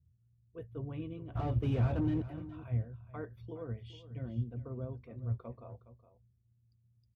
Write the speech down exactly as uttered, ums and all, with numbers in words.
With the waning of the Ottoman Empire, art flourished during the Baroque and Rococo.